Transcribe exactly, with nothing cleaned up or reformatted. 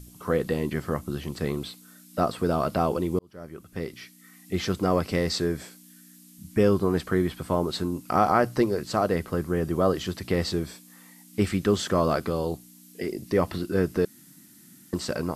create danger for opposition teams. That's without a doubt, and he will drive you up the pitch. It's just now a case of building on his previous performance, and I, I think that Saturday played really well. It's just a case of if he does score that goal, it, the opposite, the, the mindset are not